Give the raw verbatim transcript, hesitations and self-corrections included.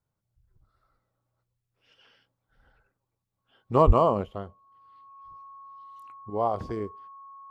No, no, está. Guau, sí.